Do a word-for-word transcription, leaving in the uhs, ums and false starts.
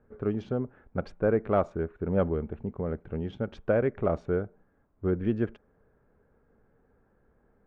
elektronicznym na cztery klasy, w którym ja byłem, technikum elektroniczne, cztery klasy, były dwie dziewczyny.